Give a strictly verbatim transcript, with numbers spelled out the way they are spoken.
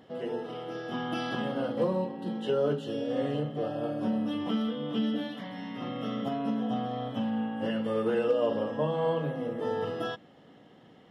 And I hope the judge ain't blind. Amarillo, my morning.